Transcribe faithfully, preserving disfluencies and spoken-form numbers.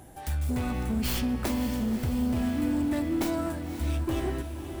我不是故意对你无能。